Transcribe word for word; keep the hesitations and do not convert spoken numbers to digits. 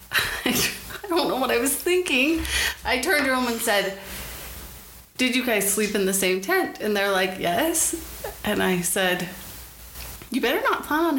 I don't know what I was thinking. I turned to them and said, did you guys sleep in the same tent? And they're like, yes. And I said, you better not plan on